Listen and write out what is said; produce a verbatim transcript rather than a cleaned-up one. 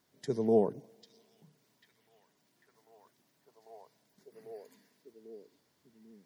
to the Lord.